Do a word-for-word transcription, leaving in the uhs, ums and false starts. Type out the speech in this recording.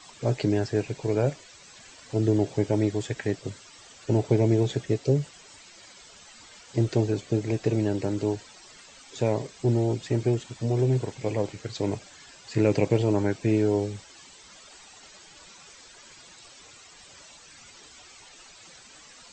¿A qué me hace recordar? Cuando uno juega amigo secreto. Uno juega amigo secreto, entonces pues le terminan dando, o sea, uno siempre busca como lo mejor para la otra persona. Si la otra persona me pidió,